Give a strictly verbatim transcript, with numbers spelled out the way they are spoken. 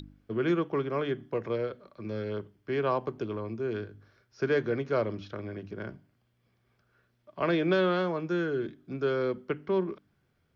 வெளியுறவு கொள்கையினால ஏற்படுற அந்த பேர் ஆபத்துகளை வந்து சரியாக கணிக்க ஆரம்பிச்சிட்டாங்கன்னு நினைக்கிறேன். ஆனால் என்ன வந்து இந்த பெற்றோர்